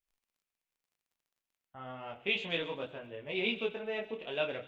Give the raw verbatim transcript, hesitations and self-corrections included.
हाँ फिश मेरे को पसंद है, मैं यही सोच रहा था यार कुछ अलग रखूं।